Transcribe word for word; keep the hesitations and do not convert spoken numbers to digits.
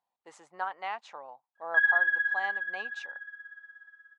This is not natural or a part of the plan of nature.